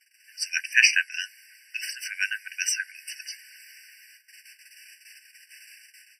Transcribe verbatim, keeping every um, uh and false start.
Soweit feststellbar, wird eine Verbrennung mit Wasser geopfert.